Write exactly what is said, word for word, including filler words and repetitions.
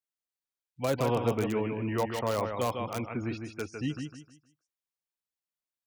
Weitere Rebellionen in Yorkshire brachen angesichts des Siegs